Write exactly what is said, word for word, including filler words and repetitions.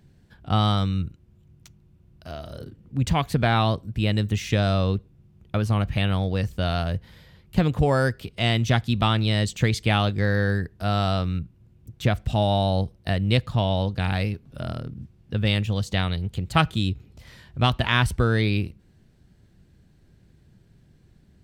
Um, uh, we talked about the end of the show. I was on a panel with uh, Kevin Cork and Jackie Ibanez, Trace Gallagher, um, Jeff Paul, uh, Nick Hall, guy, uh, evangelist down in Kentucky, about the Asbury